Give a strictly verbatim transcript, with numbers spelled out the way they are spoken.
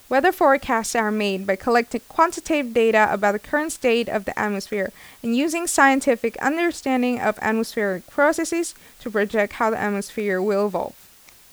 Weather forecasts are made by collecting quantitative data about the current state of the atmosphere and using scientific understanding of atmospheric processes to project how the atmosphere will evolve.